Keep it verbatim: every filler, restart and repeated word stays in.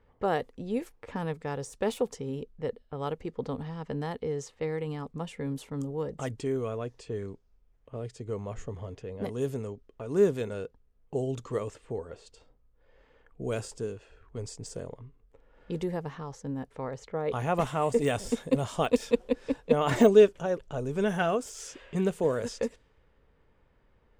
But you've kind of got a specialty that a lot of people don't have, and that is ferreting out mushrooms from the woods. I do. I like to I like to go mushroom hunting. I live in the I live in a old growth forest west of Winston-Salem. You do have a house in that forest, right? I have a house, yes, in a hut. Now I live I, I live in a house in the forest.